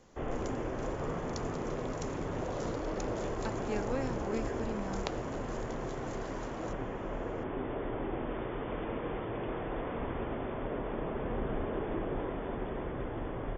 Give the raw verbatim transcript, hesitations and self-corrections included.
От героя обоих времен.